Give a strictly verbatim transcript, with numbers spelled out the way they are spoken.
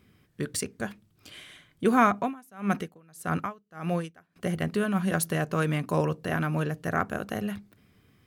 yksikkö. Juha omassa ammattikunnassaan auttaa muita tehden työnohjausta ja toimien kouluttajana muille terapeuteille.